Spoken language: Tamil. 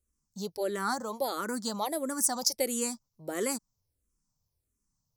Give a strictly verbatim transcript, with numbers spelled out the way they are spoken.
இப்போலாம் ரொம்ப ஆரோக்கியமான உணவு சமைச்சு தரியே, பலே.